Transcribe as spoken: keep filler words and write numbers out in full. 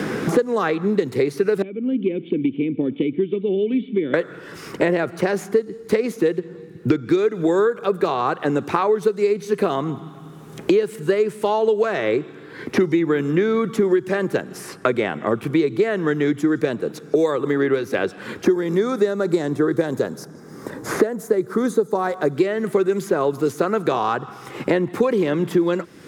enlightened and tasted of heavenly gifts and became partakers of the Holy Spirit and have tested, tasted the good word of God and the powers of the age to come, if they fall away, to be renewed to repentance again, or to be again renewed to repentance. Or, let me read what it says, to renew them again to repentance, since they crucify again for themselves the Son of God and put him to an